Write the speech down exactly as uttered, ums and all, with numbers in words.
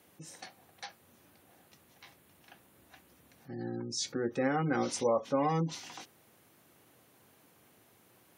and screw it down. Now it's locked on.